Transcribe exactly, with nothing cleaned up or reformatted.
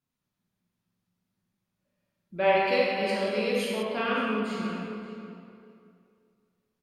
Bijke is in leaf spontaan hútsje.